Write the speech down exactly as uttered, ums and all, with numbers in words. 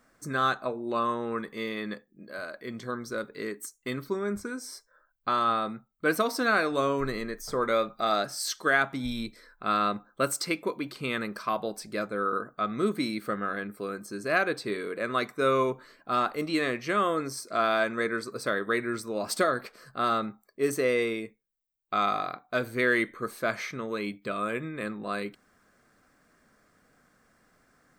It's not alone in uh, in terms of its influences, um, but it's also not alone in its sort of uh, scrappy, um, let's take what we can and cobble together a movie from our influences attitude. And like though uh, Indiana Jones uh, and Raiders, sorry, Raiders of the Lost Ark um, is a uh, a very professionally done and like